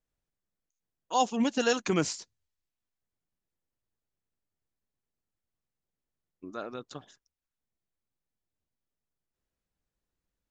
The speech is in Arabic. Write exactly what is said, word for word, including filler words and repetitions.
اه فول ميتال الكيمست. ده ده تحفه.